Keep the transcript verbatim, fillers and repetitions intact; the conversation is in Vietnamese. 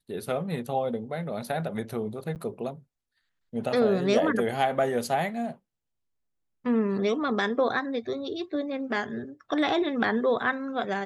Dậy sớm thì thôi đừng bán đồ ăn sáng, tại vì thường tôi thấy cực lắm, người ta Ừ, phải nếu mà dậy từ hai ba giờ sáng á. ừ, nếu mà bán đồ ăn thì tôi nghĩ tôi nên bán, có lẽ nên bán đồ ăn gọi là